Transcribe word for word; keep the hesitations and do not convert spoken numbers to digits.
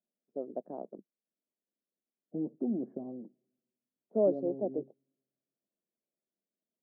zorunda kaldım. Unuttun mu şu an? Çoğu şeyi tabii ki.